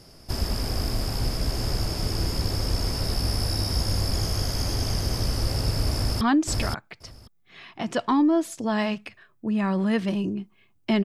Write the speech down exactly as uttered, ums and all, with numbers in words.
Construct. It's almost like we are living in